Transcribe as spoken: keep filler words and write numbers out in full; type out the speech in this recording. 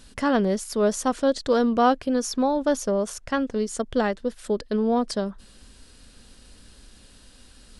Colonists were suffered to embark in a small vessel scantily supplied with food and water.